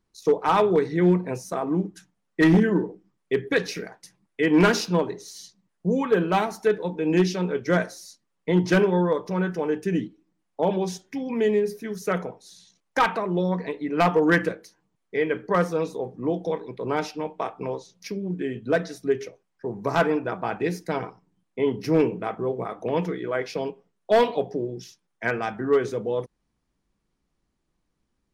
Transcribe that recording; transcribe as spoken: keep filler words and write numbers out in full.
So I will hail and salute a hero, a patriot, a nationalist, who the last State of the Nation address in January of twenty twenty-three, almost two minutes, few seconds, cataloged and elaborated in the presence of local international partners through the legislature, providing that by this time in June that we are going to election unopposed and Liberia is about